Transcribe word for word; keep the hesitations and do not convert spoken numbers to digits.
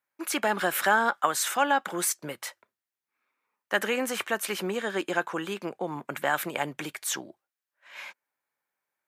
singt sie beim Refrain aus voller Brust mit. Da drehen sich plötzlich mehrere ihrer Kollegen um und werfen ihr einen Blick zu.